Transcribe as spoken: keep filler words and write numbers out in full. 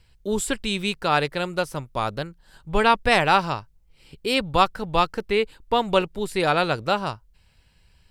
उस टी.वी. कार्यक्रम दा संपादन बड़ा भैड़ा हा। एह् बक्ख-बक्ख ते भंबल-भूसे आह्‌ला लगदा हा।